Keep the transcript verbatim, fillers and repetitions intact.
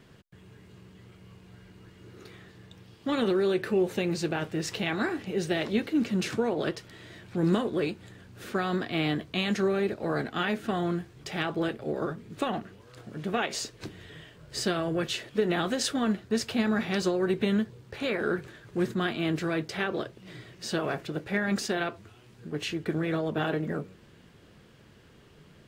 One of the really cool things about this camera is that you can control it remotely from an Android or an iPhone tablet or phone or device. So which now this one, this camera has already been paired with my Android tablet. So after the pairing setup, which you can read all about in your